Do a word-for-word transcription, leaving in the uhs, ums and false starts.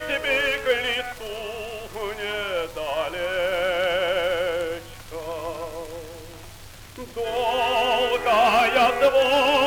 тебе к лицу недалечко. Долгая двор